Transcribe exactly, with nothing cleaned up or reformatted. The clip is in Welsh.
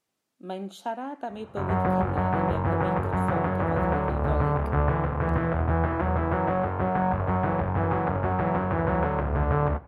Mae'n siarad am ei bywyd cynnar i mewn y meicroffon gyfarfod Nadolig.